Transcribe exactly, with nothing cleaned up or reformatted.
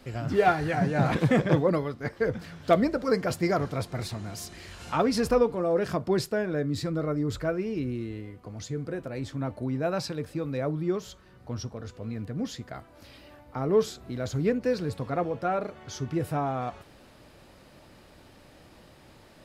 Ya, ya, ya. Bueno, pues te, también te pueden castigar otras personas. Habéis estado con la oreja puesta en la emisión de Radio Euskadi y, como siempre, traéis una cuidada selección de audios con su correspondiente música. A los y las oyentes les tocará votar su pieza